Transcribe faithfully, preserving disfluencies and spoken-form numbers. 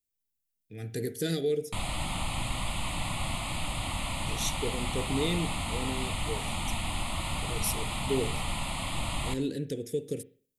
ما انت جبتها برضه. ماشي كده، انت اتنين وانا واحد. خلاص دور. هل انت بتفكر